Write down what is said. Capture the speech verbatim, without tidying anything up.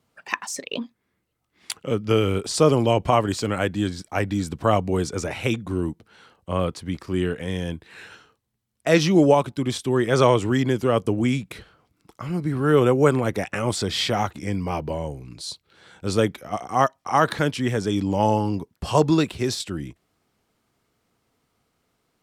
capacity. Uh, the Southern Law Poverty Center I Ds, I Ds the Proud Boys as a hate group, uh, to be clear. And as you were walking through the story, as I was reading it throughout the week, I'm going to be real, there wasn't like an ounce of shock in my bones. It's like our our country has a long public history